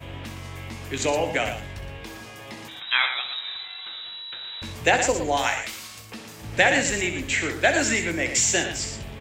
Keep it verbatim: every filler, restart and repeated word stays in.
is all God. That's a lie. That isn't even true. That doesn't even make sense.